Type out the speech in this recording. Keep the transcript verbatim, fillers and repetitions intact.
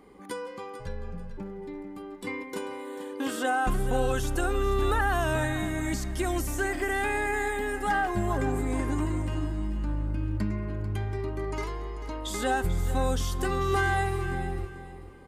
Já foste mais que um segredo ao ouvido, já foste mais